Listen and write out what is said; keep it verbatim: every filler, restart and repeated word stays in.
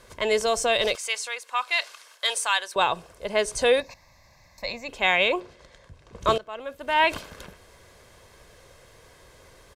And there's also an accessories pocket inside as well. It has two for easy carrying on the bottom of the bag.